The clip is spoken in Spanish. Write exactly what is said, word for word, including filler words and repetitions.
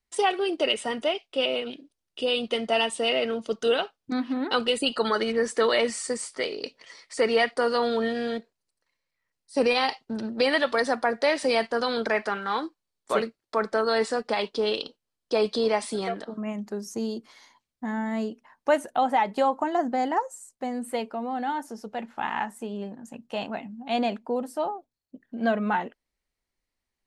hace algo interesante que, que intentar hacer en un futuro, Ujú. aunque sí, como dices tú, es este, sería todo un, sería, viéndolo por esa parte, sería todo un reto, ¿no? Sí, Por, por todo eso que hay que, que hay que ir haciendo. documentos, sí. Ay, pues, o sea, yo con las velas pensé como, no, eso es súper fácil, no sé qué. Bueno, en el curso, normal.